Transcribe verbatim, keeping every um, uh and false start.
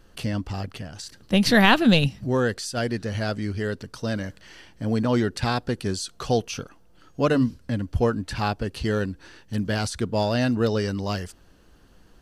CAM podcast. Thanks for having me. We're excited to have you here at the clinic, and we know your topic is culture. What an, an important topic here in, in basketball and really in life.